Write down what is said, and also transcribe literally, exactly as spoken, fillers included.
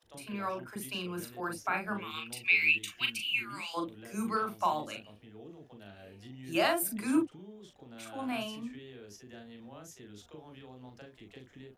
Year-old Christine was forced by her mom to marry twenty-year-old Goober Falding. Yes, Goober, actual name.